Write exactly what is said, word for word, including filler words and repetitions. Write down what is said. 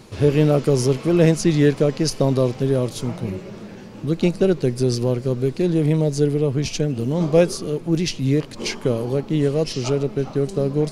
Հեղինակազրկվել է հենց իր երկակի ստանդարտների արդյունքում։ Դուք ինքներդ եք ձեզ վարկաբեկել եւ հիմա ձեր վրա հույս չեմ դնում, բայց ուրիշ երկ չկա, ուղղակի եղած ուժերը պետք է օգտագործել